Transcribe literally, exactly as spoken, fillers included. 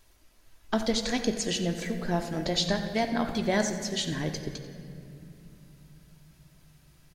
Auf der Strecke zwischen dem Flughafen und der Stadt werden auch diverse Zwischenhalte bedient.